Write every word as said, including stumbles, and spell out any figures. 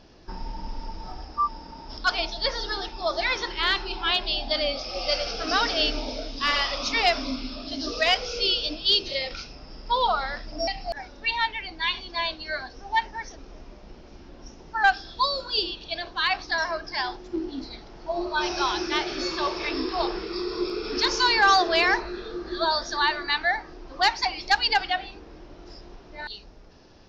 Okay, so this is really cool. There is an ad behind me that is that is promoting uh, a trip to the Red Sea in Egypt for three hundred ninety-nine euros for one person for a full week in a five-star hotel to Egypt. Oh my God, that is so freaking cool. Just so you're all aware, well, so I remember, the website is w w w